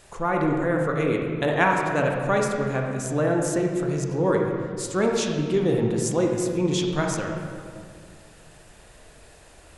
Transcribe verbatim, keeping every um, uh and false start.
cried in prayer for aid, and asked that if Christ would have this land saved for his glory, strength should be given him to slay this fiendish oppressor.